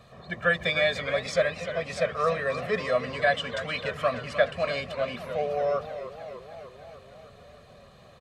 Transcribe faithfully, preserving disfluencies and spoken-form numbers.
The great thing is, I mean, like you said, like you said earlier in the video, I mean, you can actually tweak it from, he's got twenty-eight, twenty-four,